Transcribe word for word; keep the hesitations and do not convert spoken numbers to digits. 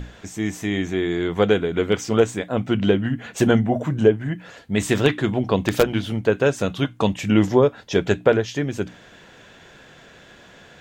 C'est, c'est, c'est, voilà, la, la version là, c'est un peu de l'abus, c'est même beaucoup de l'abus, mais c'est vrai que bon, quand t'es fan de Zuntata, c'est un truc, quand tu le vois, tu vas peut-être pas l'acheter, mais ça te